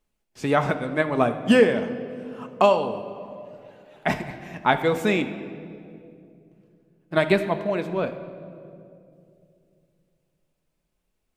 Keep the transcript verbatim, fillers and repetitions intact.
So y'all, the men were like, yeah, oh, I feel seen. And I guess my point is what?